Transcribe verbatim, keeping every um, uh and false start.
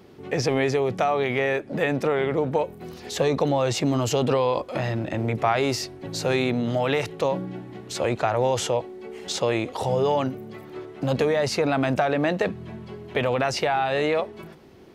Eso me hubiese gustado que quede dentro del grupo. Soy, como decimos nosotros en, en mi país, soy molesto, soy cargoso, soy jodón. No te voy a decir lamentablemente, pero gracias a Dios